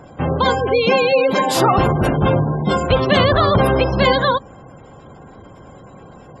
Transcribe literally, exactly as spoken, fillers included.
Von diesem Schuss, ich will raus, ich will raus.